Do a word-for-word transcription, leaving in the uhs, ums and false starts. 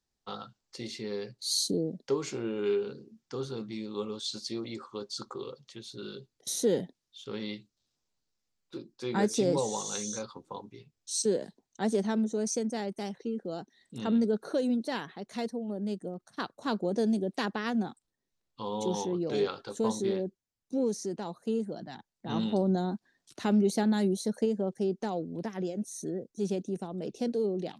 啊，这些是都是都是离俄罗斯只有一河之隔，就是是，所以这这个经贸往来应该很方便。是，而且他们说现在在黑河，嗯、他们那个客运站还开通了那个跨跨国的那个大巴呢，哦，就是有、啊、说是不是到黑河的，然后呢。嗯他们就相当于是黑河可以到五大连池这些地方，每天都有两